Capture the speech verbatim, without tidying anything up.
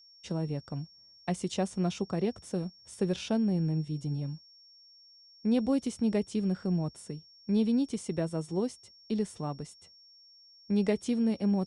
человеком, а сейчас вношу коррекцию с совершенно иным видением. Не бойтесь негативных эмоций, не вините себя за злость или слабость. Негативные эмоции